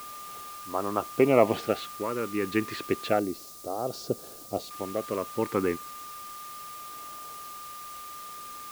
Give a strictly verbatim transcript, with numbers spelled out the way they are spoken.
Ma non appena la vostra squadra di agenti speciali Stars ha sfondato la porta dei